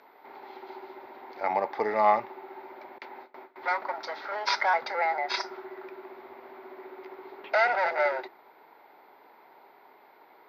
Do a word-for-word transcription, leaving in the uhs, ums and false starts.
I'm going to put it on. Welcome to Free Sky Tyrannus. Angle mode.